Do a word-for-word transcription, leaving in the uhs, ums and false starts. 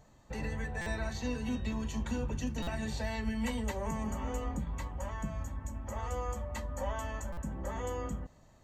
Did everything that I should, you did what you could, but you think like you're shaming me. Uh, uh, uh, uh.